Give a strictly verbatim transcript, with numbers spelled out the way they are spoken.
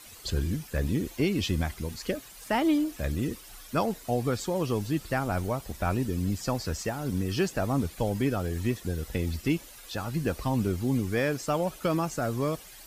Salut. Salut. Et j'ai Marc-Claude Duquette. Salut. Salut. Donc, on reçoit aujourd'hui Pierre Lavoie pour parler de mission sociale, mais juste avant de tomber dans le vif de notre invité, j'ai envie de prendre de vos nouvelles, savoir comment ça va,